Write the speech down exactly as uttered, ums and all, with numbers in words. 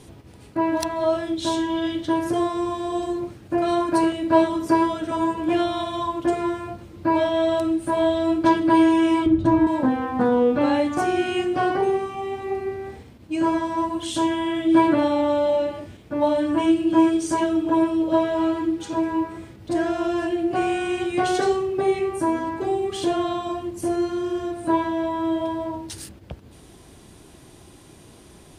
万世之宗，高举宝座荣耀中，万方之民众，后拜金的功，有史以来，万灵一相蒙恩宠，真理与生命自共生自发。